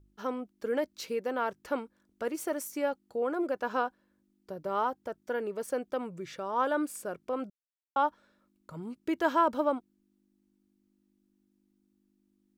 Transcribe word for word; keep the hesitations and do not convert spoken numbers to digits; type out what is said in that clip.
अहं तृणच्छेदनार्थं परिसरस्य कोणं गतः तदा तत्र निवसन्तं विशालं सर्पं दृष्ट्वा कम्पितः अभवम्।